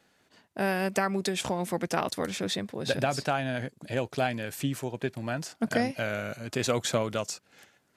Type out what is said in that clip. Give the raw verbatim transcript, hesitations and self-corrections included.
Uh, daar moet dus gewoon voor betaald worden. Zo simpel is da- het. Daar betaal je een heel kleine fee voor op dit moment. Okay. En, uh, het is ook zo dat